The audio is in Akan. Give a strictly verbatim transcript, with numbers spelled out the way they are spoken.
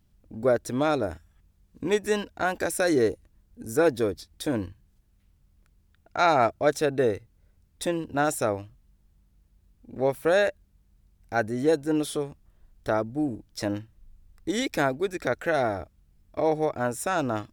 Guatemala. Ne din ankasa yɛ George Tun, a ɔkyerɛ dɛ Tun n'asaw. Wɔfrɛ adeyɛde no so taboo kyɛn. Iyi ka agudi kakra a ɔwɔ hɔ ansa na